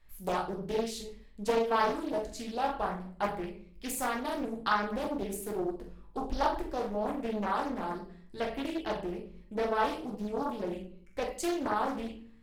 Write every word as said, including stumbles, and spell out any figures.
ਦਾ ਉਦੇਸ਼ ਜਲਵਾਯੂ ਲਚਕੀਲਾਪਣ ਅਤੇ ਕਿਸਾਨਾਂ ਨੂੰ ਆਮਦਨ ਦੇ ਸਰੋਤ ਉਪਲਬਧ ਕਰਵਾਉਣ ਦੇ ਨਾਲ ਨਾਲ ਲੱਕੜੀ ਅਤੇ ਦਵਾਈ ਉਦਯੋਗ ਲਈ ਕੱਚੇ ਮਾਲ ਦੀ